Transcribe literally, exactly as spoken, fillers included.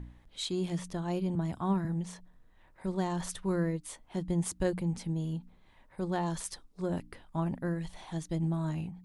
She has died in my arms. Her last words have been spoken to me. Her last look on earth has been mine.